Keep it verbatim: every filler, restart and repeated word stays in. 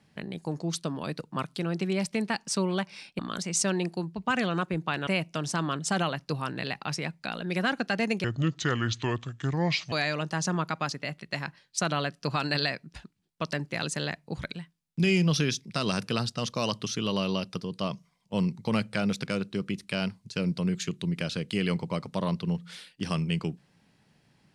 niin kuin kustomoitu markkinointiviestintä sulle. Ja siis se on niin kuin parilla napinpainolla teet ton saman sadalle tuhannelle asiakkaalle, mikä tarkoittaa tietenkin, että nyt siellä istuu jotakin rosvoja, joilla on tämä sama kapasiteetti tehdä sadalle tuhannelle potentiaaliselle uhrille. Niin, no siis tällä hetkellä sitä on skaalattu sillä lailla, että tuota, on konekäännöstä käytetty jo pitkään. Se on, on yksi juttu, mikä se kieli on koko aika parantunut ihan niin kuin